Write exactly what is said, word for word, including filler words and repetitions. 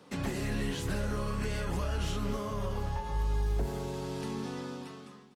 Здоровье важно.